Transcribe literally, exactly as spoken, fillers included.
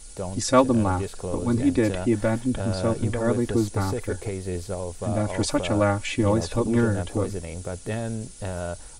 He seldom laughed, but when he did, he abandoned himself entirely to his laughter. And after such a laugh, she always felt nearer to him. But then, uh,